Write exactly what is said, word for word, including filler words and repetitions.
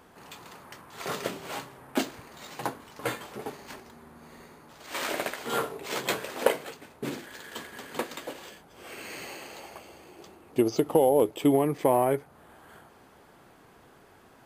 Give us a call at two one five,